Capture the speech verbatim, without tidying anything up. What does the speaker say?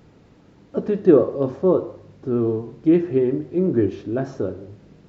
a tutor offered to give him English lesson